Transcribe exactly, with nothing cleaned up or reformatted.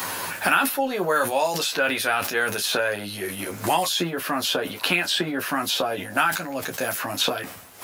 And I'm fully aware of all the studies out there that say you, you won't see your front sight, you can't see your front sight, you're not going to look at that front sight.